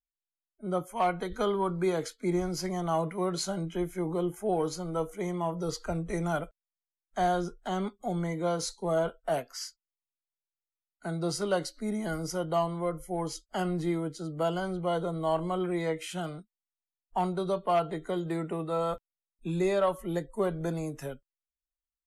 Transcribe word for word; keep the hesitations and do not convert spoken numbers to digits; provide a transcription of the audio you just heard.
The particle would be experiencing an outward centrifugal force in the frame of this container as m omega square x. And this will experience a downward force mg, which is balanced by the normal reaction onto the particle due to the layer of liquid beneath it.